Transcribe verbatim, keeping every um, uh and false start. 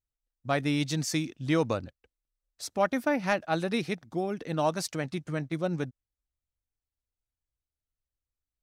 by the agency Leo Burnett. Spotify had already hit gold in August twenty twenty-one with